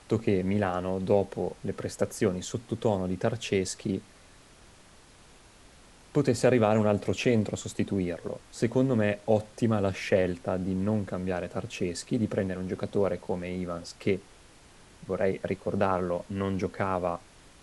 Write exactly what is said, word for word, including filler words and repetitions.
che Milano, dopo le prestazioni sottotono di Tarceschi, potesse arrivare un altro centro a sostituirlo. Secondo me ottima la scelta di non cambiare Tarceschi, di prendere un giocatore come Evans che, vorrei ricordarlo, non giocava